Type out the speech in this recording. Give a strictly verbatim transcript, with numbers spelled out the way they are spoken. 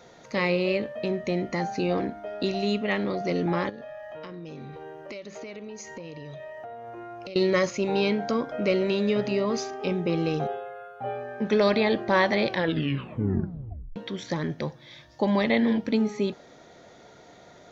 caer en tentación y líbranos del mal. Amén. Tercer misterio: el nacimiento del niño Dios en Belén. Gloria al Padre, al Hijo y al Espíritu Santo, como era en un principio,